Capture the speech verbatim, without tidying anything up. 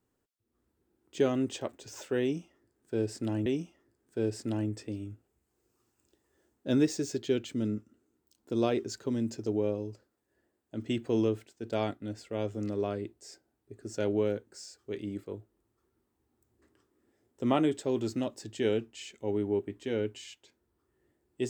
John chapter three, verse ninety, verse nineteen. And this is the judgment. The light has come into the world, and people loved the darkness rather than the light, because their works were evil. The man who told us not to judge, or we will be judged, isn't